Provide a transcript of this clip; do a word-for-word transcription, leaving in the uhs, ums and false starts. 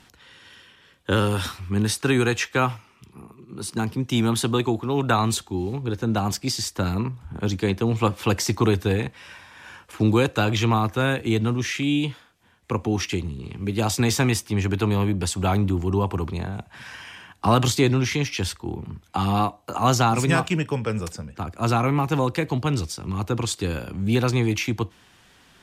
Ministr Jurečka s nějakým týmem se byli kouknout v Dánsku, kde ten dánský systém, říkají tomu flexicurity, funguje tak, že máte jednodušší propouštění. Byť já si nejsem jistý, že by to mělo být bez udání důvodu a podobně, ale prostě jednodušší než v Česku. A, ale zároveň... S nějakými kompenzacemi. Tak, a zároveň máte velké kompenzace. Máte prostě výrazně větší pod